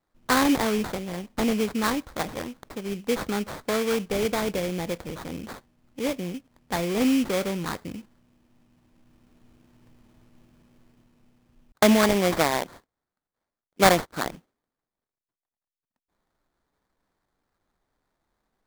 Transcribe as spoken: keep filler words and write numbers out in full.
I'm Ellie Singer, and it is my pleasure to read this month's Forward Day by Day Meditations, written by Lynn Doyle Martin. A morning resolve. Let us pray.